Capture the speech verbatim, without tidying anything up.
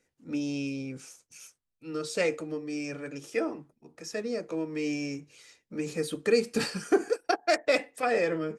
mi, f- f- no sé, como mi religión, ¿o qué sería? Como mi, mi Jesucristo, Spider-Man.